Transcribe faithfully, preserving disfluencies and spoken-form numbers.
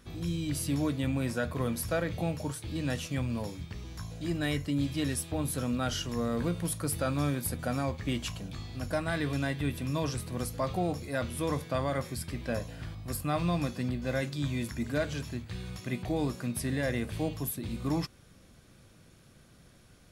И сегодня мы закроем старый конкурс и начнем новый. И на этой неделе спонсором нашего выпуска становится канал Печкин. На канале вы найдете множество распаковок и обзоров товаров из Китая. В основном это недорогие ю эс би гаджеты, приколы, канцелярия, фокусы, игрушки.